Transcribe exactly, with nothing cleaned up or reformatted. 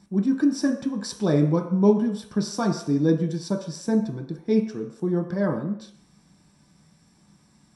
Would you consent to explain what motives precisely led you to such a sentiment of hatred for your parent?